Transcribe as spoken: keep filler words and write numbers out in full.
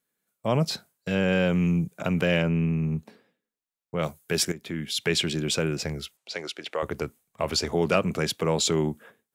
on it. Um, and then, well, basically two spacers either side of the single, single speed sprocket that obviously hold that in place, but also